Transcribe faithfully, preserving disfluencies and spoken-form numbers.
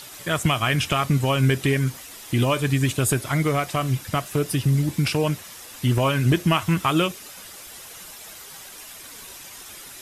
erstmal reinstarten wollen mit dem, die Leute, die sich das jetzt angehört haben, knapp vierzig Minuten schon, die wollen mitmachen, alle.